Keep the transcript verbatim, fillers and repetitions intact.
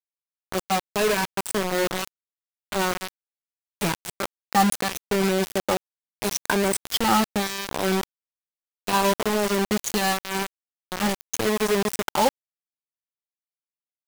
ganz, ganz komisch, auch echt anders schlafen und ja, auch immer so ein bisschen, ja, irgendwie so ein bisschen